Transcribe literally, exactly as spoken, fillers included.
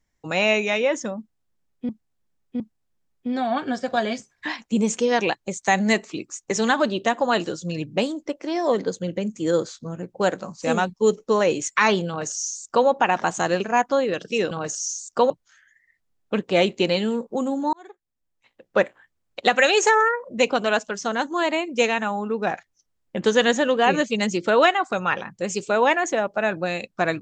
comedia y eso. Mm, mm, No, no sé cuál es. Tienes que verla, está en Netflix. Es una joyita como del dos mil veinte, creo, o del dos mil veintidós, no recuerdo. Se llama Sí. Good Place. Ay, no, es como para pasar el rato divertido, no es como, porque ahí tienen un, un humor. Bueno, la premisa va de cuando las personas mueren, llegan a un lugar. Entonces en ese lugar Sí. definen si fue buena o fue mala. Entonces si fue buena, se va para el, buen- para el